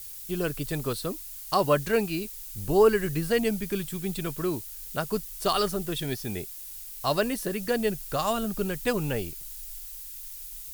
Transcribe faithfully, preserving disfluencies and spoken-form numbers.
Modular kitchen కోసం ఆ వడ్రంగి బోలెడు డిజైన్ ఎంపికలు చూపించినప్పుడు నాకు చాలా సంతోషమేసింది. అవన్నీ సరిగ్గా నేను కావాలనుకున్నట్టే ఉన్నాయి.